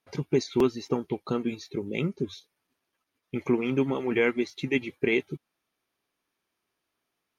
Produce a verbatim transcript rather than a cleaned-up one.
Quatro pessoas estão tocando instrumentos? incluindo uma mulher vestida de preto